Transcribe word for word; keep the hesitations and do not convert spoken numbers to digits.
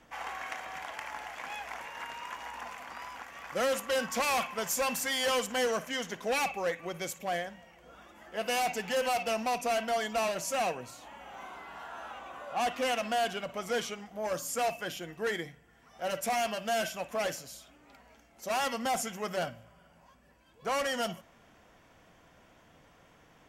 There's been talk that some C E Os may refuse to cooperate with this plan if they have to give up their multi-million dollar salaries. I can't imagine a position more selfish and greedy at a time of national crisis. So I have a message with them. Don't even